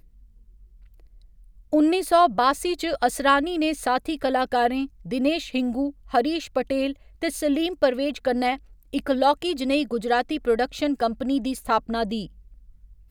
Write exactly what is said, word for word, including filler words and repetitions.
उन्नी सौ बासी च असरानी ने साथी कलाकारें दिनेश हिंगू, हरीश पटेल ते सलीम परवेज कन्नै इक लौह्‌की जनेही गुजराती प्रोडक्शन कंपनी दी स्थापना दी।